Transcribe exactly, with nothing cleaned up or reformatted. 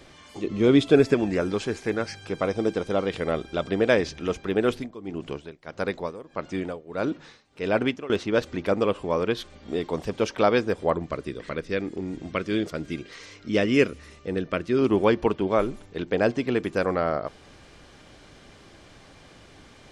Yo, yo he visto en este Mundial dos escenas que parecen de tercera regional. La primera es los primeros cinco minutos del Qatar-Ecuador, partido inaugural, que el árbitro les iba explicando a los jugadores eh, conceptos claves de jugar un partido. Parecían un, un partido infantil. Y ayer, en el partido de Uruguay-Portugal, el penalti que le pitaron a